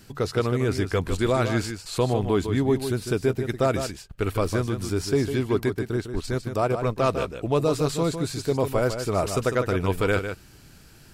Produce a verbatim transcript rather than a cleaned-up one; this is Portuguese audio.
Cascanoinhas e Campos de Lages somam dois mil oitocentos e setenta hectares, perfazendo dezesseis vírgula oitenta e três por cento da área plantada. Uma das ações que o Sistema FAESC Senar Santa Catarina oferece